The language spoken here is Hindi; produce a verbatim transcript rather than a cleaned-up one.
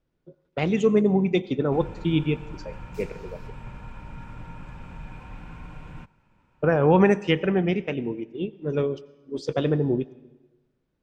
पहली जो मैंने मूवी देखी थी ना वो थ्री इडियट थी शायद, थिएटर में जाके। पता है वो मैंने थिएटर में, मेरी पहली मूवी थी, मतलब उससे पहले मैंने मूवी